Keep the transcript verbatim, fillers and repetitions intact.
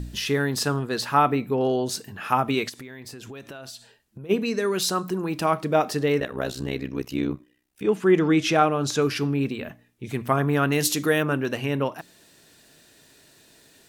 sharing some of his hobby goals and hobby experiences with us. Maybe there was something we talked about today that resonated with you. Feel free to reach out on social media. You can find me on Instagram under the handle